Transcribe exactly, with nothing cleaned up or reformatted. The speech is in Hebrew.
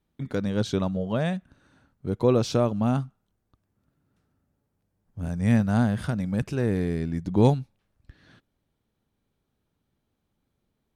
כנראה של המורה, וכל השאר מה? מעניין, אה? איך אני מת לדגום?